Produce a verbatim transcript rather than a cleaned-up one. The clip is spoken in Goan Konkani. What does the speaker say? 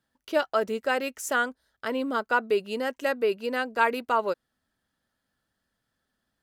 मुख्य अधिकारीक सांग आनी म्हाका बेगिनांतल्या बेगिना गाडी पावय